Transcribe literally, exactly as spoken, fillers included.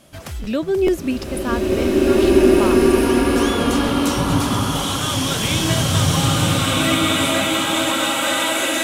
global news beat के साथ